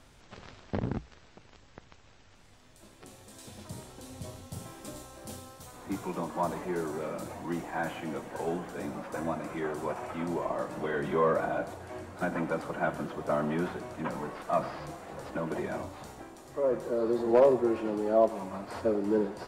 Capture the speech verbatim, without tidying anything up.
People don't want to hear uh, rehashing of old things. They want to hear what you are, where you're at. I think that's what happens with our music. You know, it's us. It's nobody else. Right. Uh, there's a long version of the album, about seven minutes.